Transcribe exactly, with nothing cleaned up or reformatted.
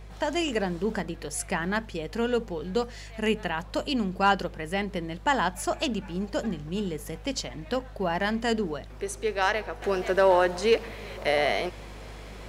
del Granduca di Toscana Pietro Leopoldo, ritratto in un quadro presente nel palazzo e dipinto nel millesettecentoquarantadue. Per spiegare che appunto da oggi eh,